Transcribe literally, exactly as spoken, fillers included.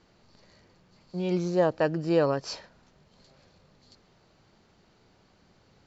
Нельзя так делать.